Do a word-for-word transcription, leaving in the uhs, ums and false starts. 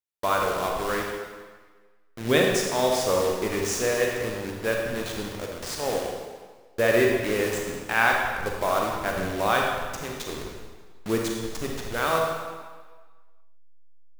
vital operator. Whence also it is said in the definition of the soul that it is the act of the body having life potentially, which potentiality